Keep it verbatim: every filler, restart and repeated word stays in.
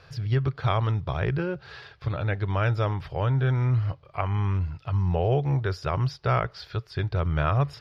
Wir bekamen beide von einer gemeinsamen Freundin am, am Morgen des Samstags, vierzehnten März,